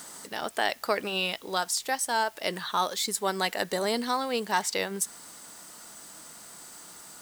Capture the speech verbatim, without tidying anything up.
You know that Courtney loves to dress up, and she's won like a billion Halloween costumes.